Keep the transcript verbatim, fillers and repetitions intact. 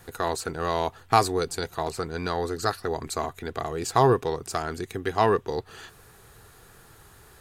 a call centre or has worked in a call centre knows exactly what I'm talking about. It's horrible at times. It can be horrible.